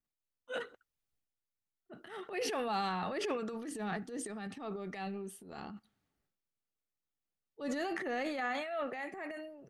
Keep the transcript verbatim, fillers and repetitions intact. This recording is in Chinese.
为什么啊？为什么都不喜欢，就喜欢跳过甘露寺啊？我觉得可以啊，因为我感觉它跟